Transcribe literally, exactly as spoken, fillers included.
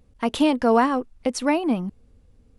I can't go out, it's raining.